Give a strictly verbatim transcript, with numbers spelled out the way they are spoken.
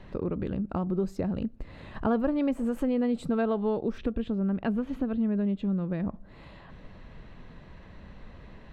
to urobili, alebo dosiahli. Ale vrhneme sa zase nie na nič nové, lebo už to prišlo za nami a zase sa vrhneme do niečoho nového.